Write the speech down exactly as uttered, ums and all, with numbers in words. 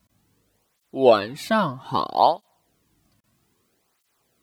晚上好。